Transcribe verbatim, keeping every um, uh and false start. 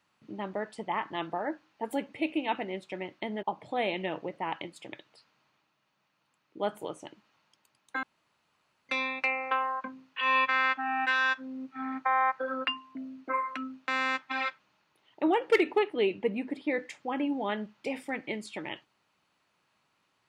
number to that number. That's like picking up an instrument, and then I'll play a note with that instrument. Let's listen. It went pretty quickly, but you could hear twenty-one different instruments.